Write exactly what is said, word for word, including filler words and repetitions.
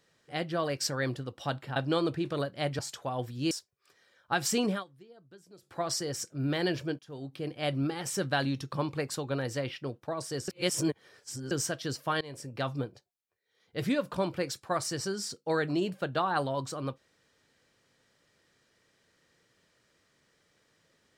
Agile X R M to the podcast. I've known the people at Agile for twelve years. I've seen how their business process management tool can add massive value to complex organizational processes such as finance and government. If you have complex processes or a need for dialogues on the